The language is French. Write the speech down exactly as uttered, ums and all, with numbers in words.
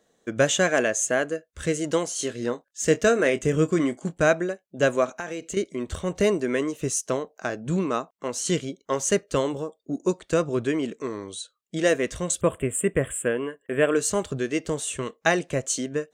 Bachar al-Assad, président syrien, cet homme a été reconnu coupable d'avoir arrêté une trentaine de manifestants à Douma, en Syrie, en septembre ou octobre deux mille onze. Il avait transporté ces personnes vers le centre de détention Al-Khatib